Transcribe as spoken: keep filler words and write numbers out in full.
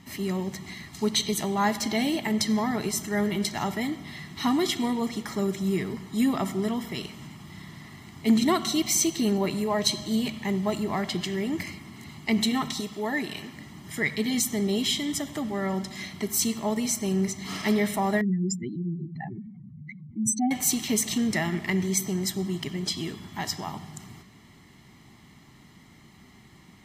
field, which is alive today and tomorrow is thrown into the oven, how much more will he clothe you, you of little faith? And do not keep seeking what you are to eat and what you are to drink, and do not keep worrying, for it is the nations of the world that seek all these things, and your Father knows that you need them. Instead, seek his kingdom, and these things will be given to you as well.